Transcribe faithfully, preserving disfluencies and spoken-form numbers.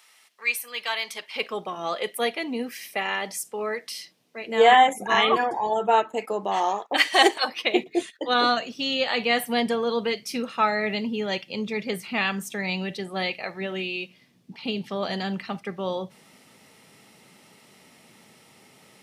recently got into pickleball. It's like a new fad sport right now. Yes, I know all about pickleball. Okay. Well, he, I guess, went a little bit too hard and he like injured his hamstring, which is like a really painful and uncomfortable